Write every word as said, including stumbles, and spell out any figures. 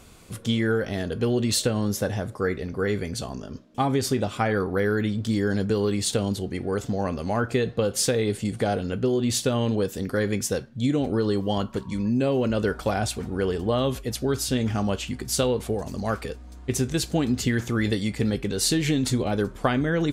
gear and ability stones that have great engravings on them. Obviously the higher rarity gear and ability stones will be worth more on the market, but say if you've got an ability stone with engravings that you don't really want but you know another class would really love, it's worth seeing how much you could sell it for on the market. It's at this point in tier three that you can make a decision to either primarily